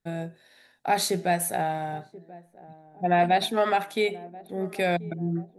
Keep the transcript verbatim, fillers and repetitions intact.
Euh, ah, je sais pas, ça, ça m'a vachement marqué. Donc, euh,